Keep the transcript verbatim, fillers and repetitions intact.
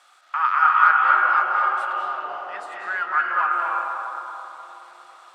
I, I, I know I post on Instagram, I know I